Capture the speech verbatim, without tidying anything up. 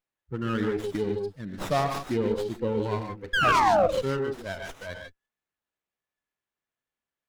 entrepreneurial skills and the soft skills to go along with the customer service aspect.